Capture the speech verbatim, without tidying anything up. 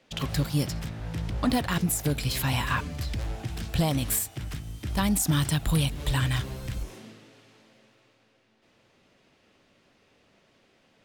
strukturiert und hat abends wirklich Feierabend. Planix, dein smarter Projektplaner.